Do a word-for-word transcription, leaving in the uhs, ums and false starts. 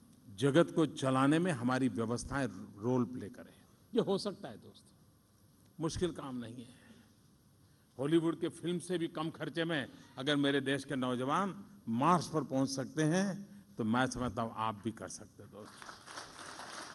जगत को चलाने में हमारी व्यवस्थाएं रोल प्ले करें। ये हो सकता है दोस्तों, मुश्किल काम नहीं है। हॉलीवुड के फिल्म से भी कम खर्चे में अगर मेरे देश के नौजवान मार्स पर पहुंच सकते हैं तो मैं समझता हूं आप भी कर सकते हैं दोस्तों।